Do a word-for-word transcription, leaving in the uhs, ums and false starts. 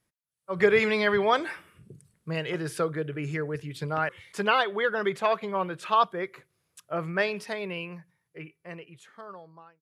Well, good evening, everyone. Man, it is so good to be here with you tonight. Tonight, we're going to be talking on the topic of maintaining a, an eternal mind.